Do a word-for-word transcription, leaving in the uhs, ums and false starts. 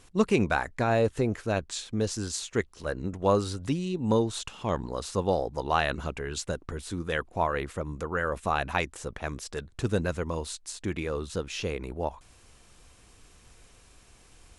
Looking back, I think that Missus Strickland was the most harmless of all the lion hunters that pursue their quarry from the rarefied heights of Hempstead to the nethermost studios of Cheyne Walk.